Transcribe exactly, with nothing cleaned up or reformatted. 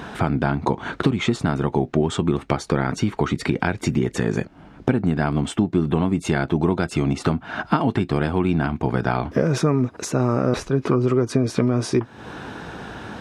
Fandanko, ktorý šestnásť rokov pôsobil v pastorácii v košickej arcidiecéze. Prednedávnom vstúpil do noviciátu k rogacionistom a o tejto reholi nám povedal. Ja som sa stretol s rogacionistami asi